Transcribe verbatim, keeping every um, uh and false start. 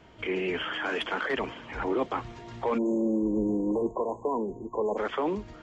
que ir al extranjero, a Europa. Con el corazón y con la razón